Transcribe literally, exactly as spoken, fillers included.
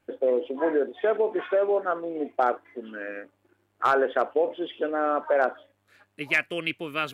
Στο Συμβούλιο της ΕΠΟ πιστεύω να μην υπάρχουν άλλες απόψεις και να περάσει. Για τον υποβασμό